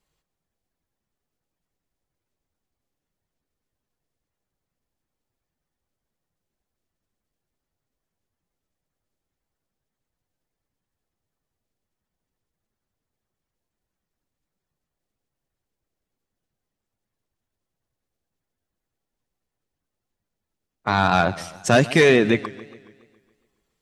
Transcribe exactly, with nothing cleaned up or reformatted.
Ah, sabes que de,